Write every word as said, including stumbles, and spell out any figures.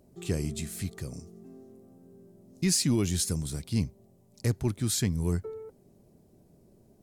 que a edificam. E se hoje estamos aqui, é porque o Senhor